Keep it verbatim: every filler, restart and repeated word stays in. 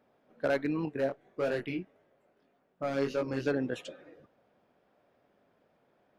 Carrageenan grape variety uh, is a major industry.